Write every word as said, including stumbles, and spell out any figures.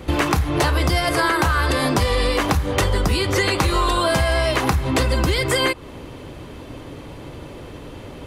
Every day's a holiday. Let the beat take you away. Let the beat take